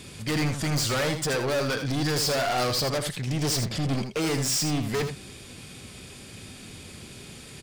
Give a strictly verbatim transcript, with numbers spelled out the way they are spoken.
getting things right. Uh, well, leaders, uh, our South African leaders, including A N C,